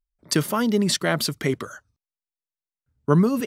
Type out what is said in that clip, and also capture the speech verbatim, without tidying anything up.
To find any scraps of paper, remove